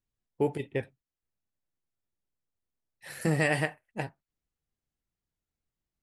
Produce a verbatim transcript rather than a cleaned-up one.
Júpiter.